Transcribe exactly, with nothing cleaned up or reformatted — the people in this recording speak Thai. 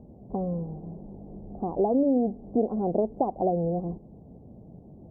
อ๋อค่ะแล้วมีกินอาหารรสจัดอะไรอย่างนี้ไหมคะ